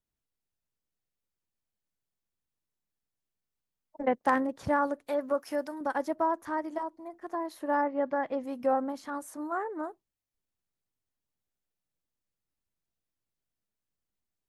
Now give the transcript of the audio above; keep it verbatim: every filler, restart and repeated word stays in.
Evet, ben de kiralık ev bakıyordum da acaba tadilat ne kadar sürer ya da evi görme şansım var mı?